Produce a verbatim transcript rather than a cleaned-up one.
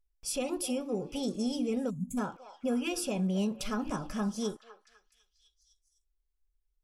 选举舞弊疑云笼罩，纽约选民长岛抗议。